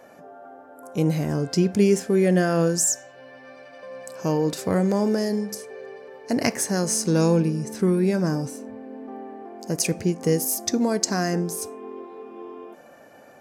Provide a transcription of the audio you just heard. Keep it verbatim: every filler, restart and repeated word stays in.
Inhale deeply through your nose, hold for a moment, and exhale slowly through your mouth. Let's repeat this two more times.